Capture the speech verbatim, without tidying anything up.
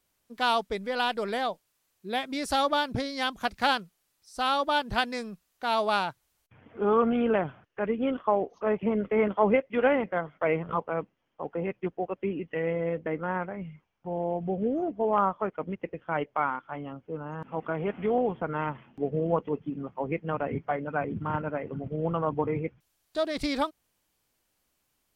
กล่าวเป็นเวลาโดนแล้วและมีชาวบ้านพยายามขัดข้านชาวบ้านท่านหนึ่งกล่าวว่าเออมีแหละก็ได้ยินเขาก็เห็นเห็นเขาเฮ็ดอยู่ได้ก็ไปเอาก็เขาก็เฮ็ดอยู่ปกติแต่ได้มาได้พอบ่ฮู้เพราะว่าค่อยก็มีแต่ไปขายป่าขายหยังซื่อนะเขาก็เฮ็ดอยู่ซั่นนะบ่ฮู้ว่าตัวจริงว่าเขาเฮ็ดแนวใดไปแนวใดมาแนวใดก็บ่ฮู้นะว่าบ่ได้เฮ็ดเจ้าหน้าที่ท้อง